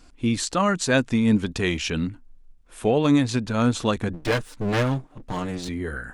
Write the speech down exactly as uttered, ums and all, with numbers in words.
He starts at the invitation, falling as it does like a death knell upon his ear.